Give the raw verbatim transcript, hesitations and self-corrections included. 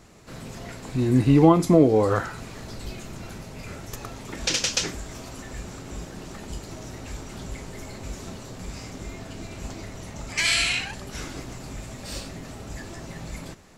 And he wants more.